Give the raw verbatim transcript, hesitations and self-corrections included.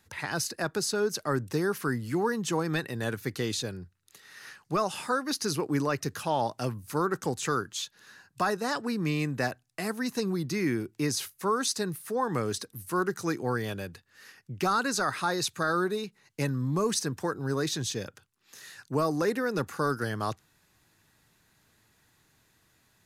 Past episodes are there for your enjoyment and edification. Well, Harvest is what we like to call a vertical church. By that we mean that everything we do is first and foremost vertically oriented. God is our highest priority and most important relationship. Well, later in the program, I'll